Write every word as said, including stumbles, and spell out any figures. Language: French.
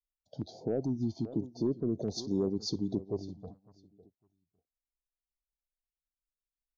toutefois des difficultés pour le concilier avec celui de Polybe.